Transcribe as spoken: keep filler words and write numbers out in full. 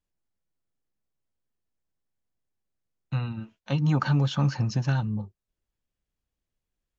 嗯，哎，你有看过《双城之战》吗？